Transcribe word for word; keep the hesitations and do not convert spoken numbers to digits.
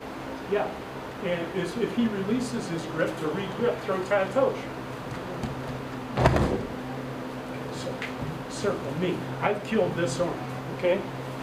Yeah, and if he releases his grip to re-grip, throw Tantosh. Okay, so circle me. I've killed this arm, okay?